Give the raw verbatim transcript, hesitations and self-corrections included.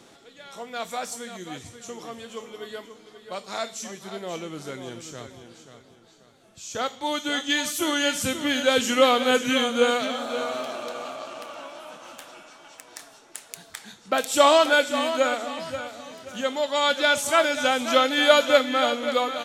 میخوام نفس بگیری، چون میخوام یه جمله بگم بعد هر چی میتونی ناله بزنی امشب. شب بود و گیسوی سپیدش را ندیده، بچه ها ندیده، یه موقع حاج اصغر زنجانی یاد من داد.